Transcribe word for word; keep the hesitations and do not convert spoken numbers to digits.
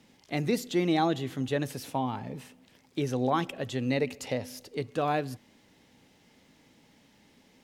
And this genealogy from Genesis five is like a genetic test. It dives